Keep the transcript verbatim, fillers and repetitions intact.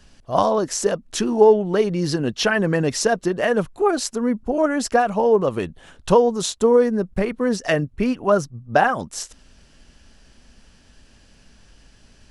All except two old ladies and a Chinaman accepted, and of course the reporters got hold of it, told the story in the papers, and Pete was bounced.